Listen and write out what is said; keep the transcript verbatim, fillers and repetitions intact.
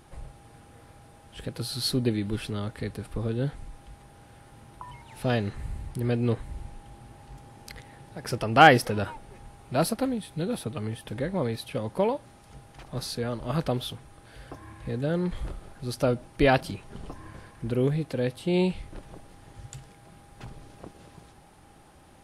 Počkaj, to sú súdy výbušné, okej, to je v pohode. Fajn, ideme dnu. Tak sa tam dá ísť teda. Dá sa tam ísť? Nedá sa tam ísť. Tak jak mám ísť? Čo, okolo? Asi áno. Aha, tam sú. Jeden. Zostave piati. Druhý, tretí.